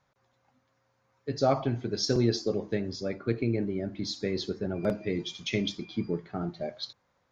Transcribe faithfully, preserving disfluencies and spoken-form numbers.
It's often for the silliest little things like clicking in the empty space within a web page to change the keyboard context.